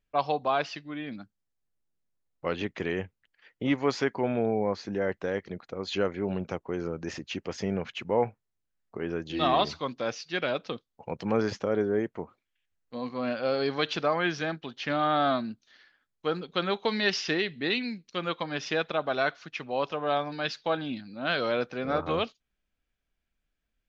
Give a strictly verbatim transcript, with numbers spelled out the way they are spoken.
para roubar esse guri, né? Pode crer. E você, como auxiliar técnico, e tal, você já viu muita coisa desse tipo assim no futebol? Coisa de. Nossa, acontece direto. Conta umas histórias aí, pô. Com- com- Eu eu vou te dar um exemplo. Tinha quando, quando eu comecei, bem quando eu comecei a trabalhar com futebol, eu trabalhava numa escolinha, né? Eu era Aham. treinador.